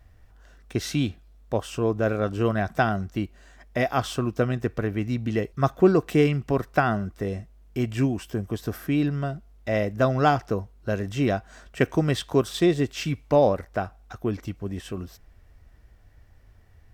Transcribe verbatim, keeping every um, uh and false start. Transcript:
che sì, posso dare ragione a tanti, è assolutamente prevedibile, ma quello che è importante e giusto in questo film è da un lato la regia, cioè come Scorsese ci porta a quel tipo di soluzione.